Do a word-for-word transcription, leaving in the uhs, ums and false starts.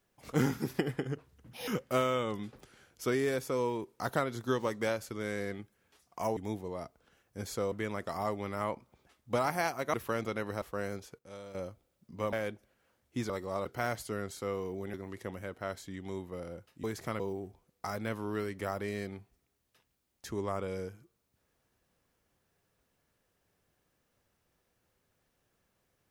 um, so yeah, so I kind of just grew up like that. So then I always move a lot. And so being like an odd one out. But I had, I got friends. I never had friends. Uh, but I had, he's like a lot of pastor. And so when you're going to become a head pastor, you move, uh, you always kind of go, I never really got in to a lot of